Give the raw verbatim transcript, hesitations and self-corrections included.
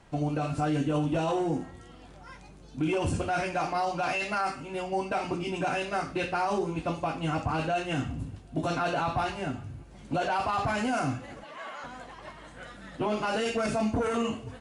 mengundang saya jauh-jauh. Beliau sebenarnya nggak mau, nggak enak ini mengundang begini, nggak enak. Dia tahu ini tempatnya apa adanya, bukan ada apanya, nggak ada apa-apanya, cuman ada kue sempul.